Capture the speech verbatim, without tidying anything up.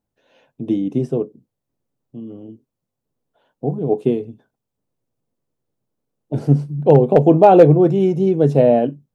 ดีที่สุดอืมโอ้ยโอเคโอ้ขอบคุณมากเลยคุณอุ้ยที่ที่มาแชร์